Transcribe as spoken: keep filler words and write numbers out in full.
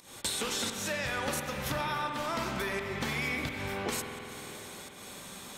So she said, what's the problem, baby?